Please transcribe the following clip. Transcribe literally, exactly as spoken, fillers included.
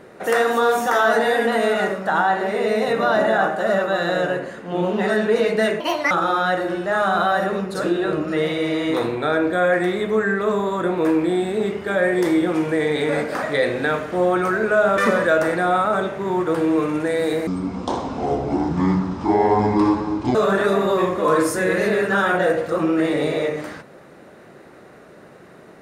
കാരണത്താലേ വരാത്തവർ മുങ്ങൽ വിദഗ്ധരെല്ലാരും ചൊല്ലുന്നേ. മുങ്ങാൻ കഴിവുള്ളോർ മുങ്ങിക്കഴിയുന്നേ, എന്നെ പോലുള്ളവർ അതിനാൽ കൂടുന്നേ. ഒരു കോഴ്സ് നടത്തുന്നേ,